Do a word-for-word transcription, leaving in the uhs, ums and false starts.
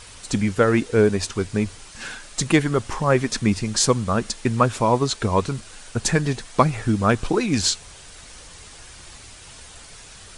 to be very earnest with me, to give him a private meeting some night in my father's garden, attended by whom I please.